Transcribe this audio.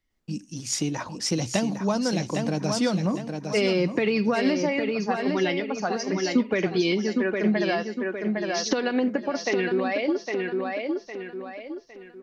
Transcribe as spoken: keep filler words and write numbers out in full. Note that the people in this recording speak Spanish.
Y, y se, la, se la están se jugando la, en la contratación, ¿no? Eh, pero igual les ha ido eh, igual como el año pasado, como el año súper bien. Yo creo que en verdad, solamente por tenerlo a él, tenerlo a él, tenerlo a él, tenerlo a él.